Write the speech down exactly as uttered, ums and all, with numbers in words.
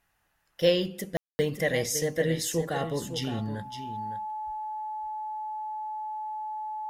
Kate perde interesse per il suo capo Gene.